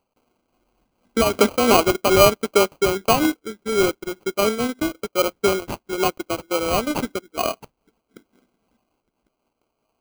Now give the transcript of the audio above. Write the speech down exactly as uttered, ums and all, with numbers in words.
La persona del palo ártico occidental incluye principalmente ecorregiones climáticas boreales y templadas.